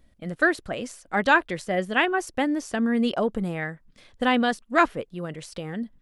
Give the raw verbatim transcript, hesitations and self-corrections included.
In the first place, our doctor says that I must spend the summer in the open air, that I must rough it, you understand.